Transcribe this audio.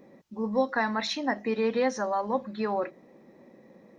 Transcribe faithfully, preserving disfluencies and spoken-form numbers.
Глубокая морщина перерезала лоб Георгия.